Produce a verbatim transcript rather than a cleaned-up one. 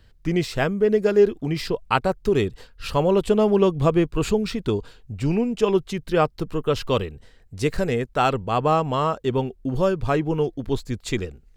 তিনি শ্যাম বেনেগালের উনিশশো আটাত্তরের সমালোচনামূলকভাবে প্রশংসিত জুনুন চলচ্চিত্রে আত্মপ্রকাশ করেন, যেখানে তাঁর বাবা মা এবং উভয় ভাইবোনও উপস্থিত ছিলেন।